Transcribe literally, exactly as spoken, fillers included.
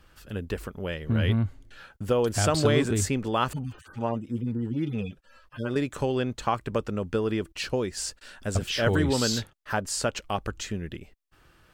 in a different way, right? Mm-hmm. Though in Absolutely. some ways it seemed laughable for long to even be reading it. My Lady Colin talked about the nobility of choice, as of if choice. every woman had such opportunity.